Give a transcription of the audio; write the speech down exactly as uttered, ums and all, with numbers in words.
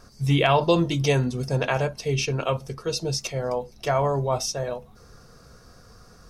The album begins with an adaptation of the Christmas carol "Gower Wassail".